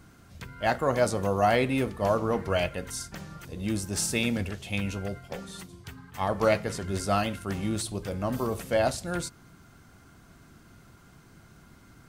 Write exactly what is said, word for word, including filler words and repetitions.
Acro has a variety of guardrail brackets that use the same interchangeable post. Our brackets are designed for use with a number of fasteners